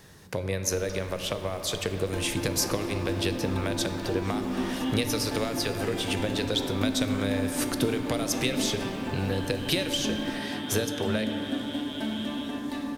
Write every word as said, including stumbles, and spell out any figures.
Pomiędzy Legią Warszawa a trzecioligowym Świtem z Kolwin będzie tym meczem, który ma nieco sytuację odwrócić. Będzie też tym meczem, w którym po raz pierwszy ten pierwszy zespół Legii